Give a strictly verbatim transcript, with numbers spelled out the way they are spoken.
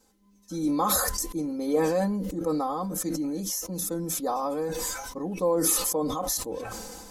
Die Macht in Mähren übernahm für die nächsten fünf Jahre Rudolf von Habsburg.